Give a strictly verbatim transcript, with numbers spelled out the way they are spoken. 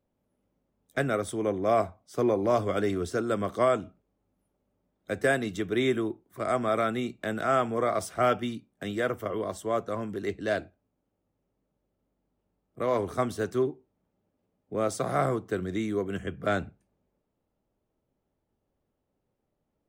أن رسول الله صلى الله عليه وسلم قال: أتاني جبريل فأمرني أن آمر أصحابي أن يرفعوا أصواتهم بالإهلال. رواه الخمسة وصححه الترمذي وابن حبان.